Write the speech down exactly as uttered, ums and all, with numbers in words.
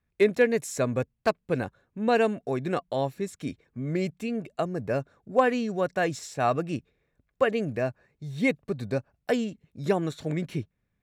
Internet ꯁꯝꯕ ꯇꯞꯄꯅ ꯃꯔꯝ ꯑꯣꯏꯗꯨꯅ ꯑꯣꯐꯤꯁꯀꯤ ꯃꯤꯇꯤꯡ ꯑꯃꯗ ꯋꯥꯔꯤ-ꯋꯥꯇꯥꯏ ꯁꯥꯕꯒꯤ ꯄꯔꯤꯡꯗ ꯌꯦꯠꯄꯗꯨꯗ ꯑꯩ ꯌꯥꯝꯅ ꯁꯥꯎꯅꯤꯡꯈꯤ꯫